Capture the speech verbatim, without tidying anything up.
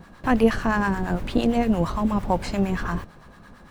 สวัสดีค่ะพี่เรียกหนูเข้ามาพบใช่ไหมคะ